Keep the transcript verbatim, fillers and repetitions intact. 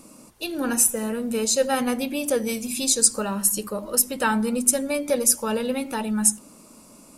Il monastero invece venne adibito ad edificio scolastico, ospitando inizialmente le scuole elementari maschili.